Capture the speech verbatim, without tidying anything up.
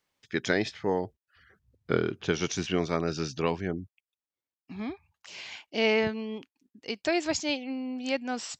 bezpieczeństwo, te rzeczy związane ze zdrowiem? Mhm. Ym, y, To jest właśnie mm, jedno z